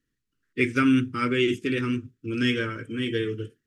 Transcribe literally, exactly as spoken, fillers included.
Exam आ गई, इसके लिए हम नहीं गए नहीं गए उधर।